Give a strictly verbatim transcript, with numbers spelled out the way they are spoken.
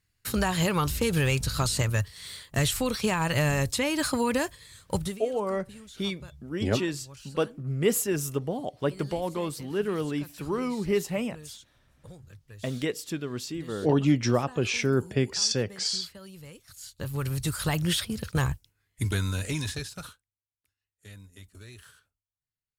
Vandaag Herman Fabre te gast hebben. Hij is vorig jaar uh, tweede geworden op de wereldkampioenschappen. Or he reaches yep. but misses the ball. Like the ball goes literally through his hands and gets to the receiver. Or you drop a sure pick six. Daar worden we natuurlijk gelijk nieuwsgierig naar. Ik ben uh, eenenzestig en ik weeg